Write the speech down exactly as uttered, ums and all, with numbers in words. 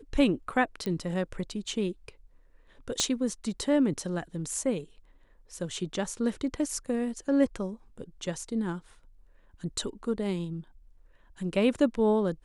The pink crept into her pretty cheek, but she was determined to let them see, so she just lifted her skirt a little, but just enough, and took good aim, and gave the ball a